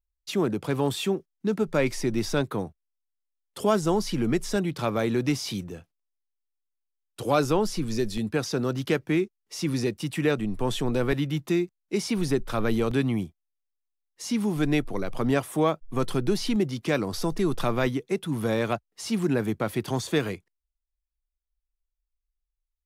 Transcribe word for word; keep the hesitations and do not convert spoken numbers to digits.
et de prévention ne peut pas excéder cinq ans. trois ans si le médecin du travail le décide. trois ans si vous êtes une personne handicapée, si vous êtes titulaire d'une pension d'invalidité et si vous êtes travailleur de nuit. Si vous venez pour la première fois, votre dossier médical en santé au travail est ouvert si vous ne l'avez pas fait transférer.